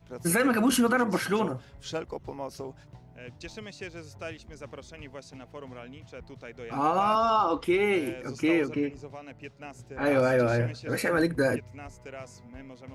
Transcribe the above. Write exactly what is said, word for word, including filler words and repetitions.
Zajmę musi uderzyć Barcelonę. Wszelką pomocą. Cieszymy się, że zostaliśmy zaproszeni właśnie na forum rolnicze tutaj do Janowa. A, okej, okej, okej. Zostało zorganizowane piętnasty raz. Cieszymy się, że piętnasty raz my możemy